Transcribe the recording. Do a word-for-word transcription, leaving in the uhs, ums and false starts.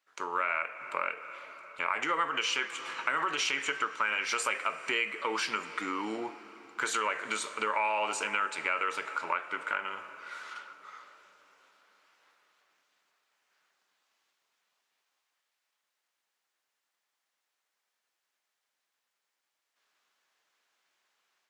threat, but you know, I do remember the shape. I remember the shapeshifter planet is just like a big ocean of goo, because they're like just they're all just in there together. It's like a collective kind of.